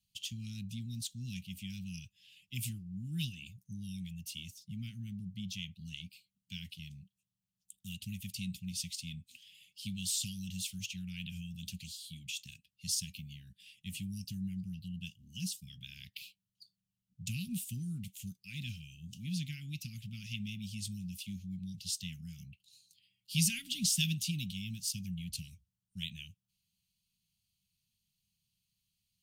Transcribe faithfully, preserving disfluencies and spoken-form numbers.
to uh, D one school. Like if you have a, if you're really long in the teeth, you might remember B J Blake back in uh, twenty fifteen, twenty sixteen. He was solid his first year in Idaho, then took a huge step his second year. If you want to remember a little bit less far back, Dom Ford for Idaho. He was a guy we talked about. Hey, maybe he's one of the few who we want to stay around. He's averaging seventeen a game at Southern Utah right now.